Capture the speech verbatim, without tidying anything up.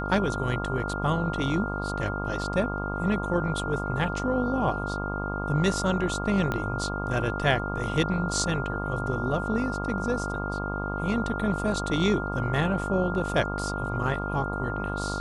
I was going to expound to you, step by step, in accordance with natural laws, the misunderstandings that attack the hidden center of the loveliest existence, and to confess to you the manifold effects of my awkwardness.